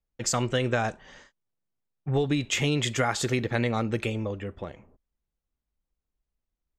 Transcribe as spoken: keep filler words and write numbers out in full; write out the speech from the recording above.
like something that will be changed drastically depending on the game mode you're playing.